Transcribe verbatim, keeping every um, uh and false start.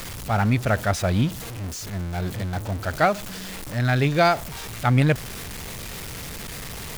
para mí fracasa allí, en, en, la, en la CONCACAF. En la liga también le